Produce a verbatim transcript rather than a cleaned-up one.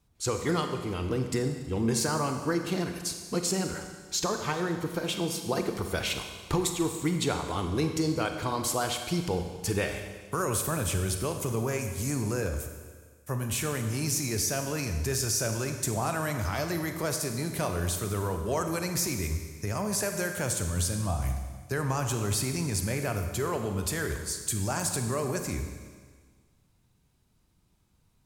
So if you're not looking on LinkedIn, you'll miss out on great candidates like Sandra. Start hiring professionals like a professional. Post your free job on linkedin dot com slash people today. Burrow's furniture is built for the way you live. From ensuring easy assembly and disassembly to honoring highly requested new colors for their award-winning seating, they always have their customers in mind. Their modular seating is made out of durable materials to last and grow with you.